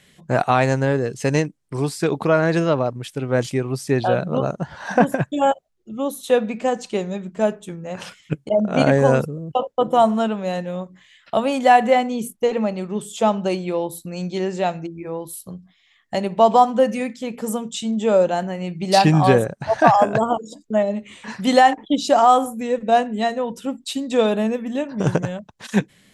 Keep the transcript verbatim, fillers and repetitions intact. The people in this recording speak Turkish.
E, aynen öyle. Senin Rusya, Ukraynaca da varmıştır belki Rusyaca Yani Ru- falan. Rusça, Rusça birkaç kelime, birkaç cümle. Yani dili konusunda Aynen. pat pat anlarım yani o. Ama ileride yani isterim hani Rusçam da iyi olsun, İngilizcem de iyi olsun. Hani babam da diyor ki kızım Çince öğren. Hani bilen az. Çince. Baba Allah aşkına yani bilen kişi az diye ben yani oturup Çince öğrenebilir miyim ya?